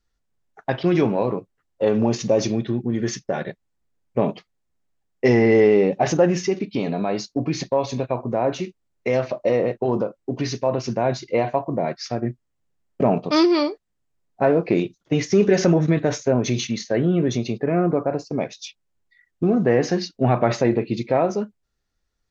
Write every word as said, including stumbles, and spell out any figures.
Aqui onde eu moro é uma cidade muito universitária. Pronto. É, a cidade em si é pequena, mas o principal assim, da faculdade é, a, fa- é ou da, o principal da cidade é a faculdade, sabe? Pronto. Uhum. Aí, ok. Tem sempre essa movimentação, gente saindo, gente entrando a cada semestre. Numa dessas, um rapaz saiu daqui de casa